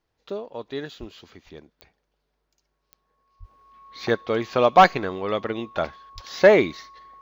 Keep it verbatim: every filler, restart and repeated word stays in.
o tienes un suficiente. Si actualizo la página me vuelve a preguntar seis.